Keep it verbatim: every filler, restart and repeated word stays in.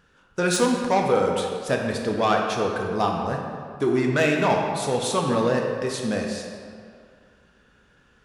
"There are some proverbs," said Mister Whitechoker blandly, "that we may not so summarily dismiss."